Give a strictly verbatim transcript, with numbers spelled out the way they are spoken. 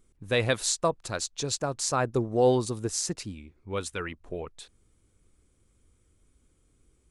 "They have stopped us just outside the walls of the city," was the report.